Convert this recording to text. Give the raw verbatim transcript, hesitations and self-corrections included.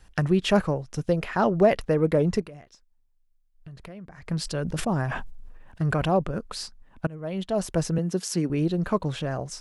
and we chuckled to think how wet they were going to get, and came back and stirred the fire, and got our books, and arranged our specimens of seaweed and cockle shells,